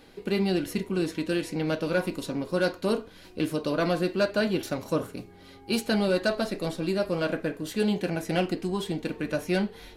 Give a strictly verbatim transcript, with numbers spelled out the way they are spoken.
Premio del Círculo de Escritores Cinematográficos al Mejor Actor, el Fotogramas de Plata y el San Jorge. Esta nueva etapa se consolida con la repercusión internacional que tuvo su interpretación